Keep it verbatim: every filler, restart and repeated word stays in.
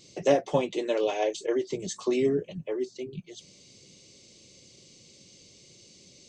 At that point in their lives, everything is clear and everything is